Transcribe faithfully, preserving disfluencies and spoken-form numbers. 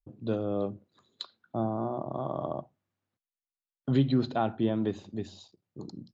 the uh, reduced R P M with with